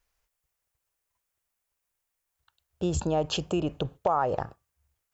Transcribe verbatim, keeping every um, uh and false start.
песня а четыре тупая